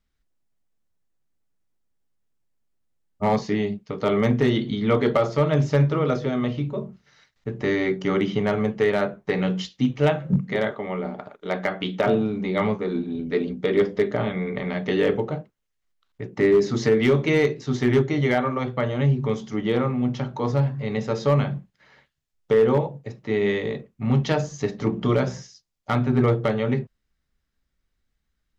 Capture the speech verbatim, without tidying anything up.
No, sí, totalmente. Y, y lo que pasó en el centro de la Ciudad de México, este, que originalmente era Tenochtitlan, que era como la, la capital, digamos, del, del Imperio Azteca en, en aquella época. Este, sucedió que, sucedió que llegaron los españoles y construyeron muchas cosas en esa zona, pero este, muchas estructuras antes de los españoles